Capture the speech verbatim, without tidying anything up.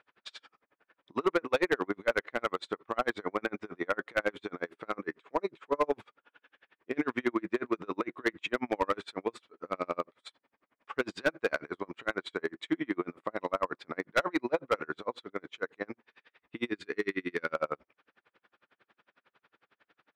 A little bit later, we've got a kind of a surprise. I went into the archives and I found a twenty twelve interview we did with the late, great Jim Morris, and we'll uh, present that, is what I'm trying to say, to you in the final hour tonight. Darby Ledbetter is also going to check in. He is a uh,